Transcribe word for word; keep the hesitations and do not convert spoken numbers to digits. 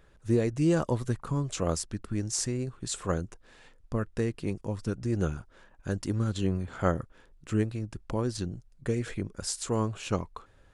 The idea of the contrast between seeing his friend partaking of the dinner and imagining her drinking the poison gave him a strong shock.